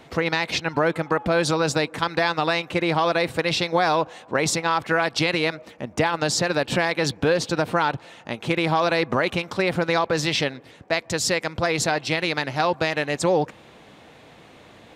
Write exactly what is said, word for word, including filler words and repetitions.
Prem Action and Broken Proposal as they come down the lane. Kitty Holiday finishing well, racing after Argentium, and down the centre of the track has burst to the front, and Kitty Holiday breaking clear from the opposition. Back to second place, Argentium and Hellbent, and it's all